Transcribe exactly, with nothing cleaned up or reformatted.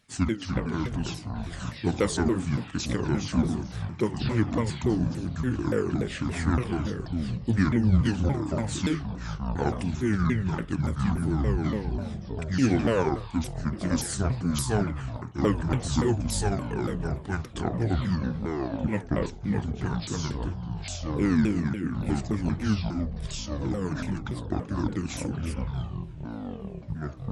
La personne qu'est-ce qu'elle reçoit. Donc je pense qu'aujourd'hui, la chercheuse, ou bien nous devons penser à trouver une mathématique qui aura plus de cent pour cent, cent pour cent d'empreinte carbone dans notre planète. Et parce que je dis, quelque part, il y a des solutions.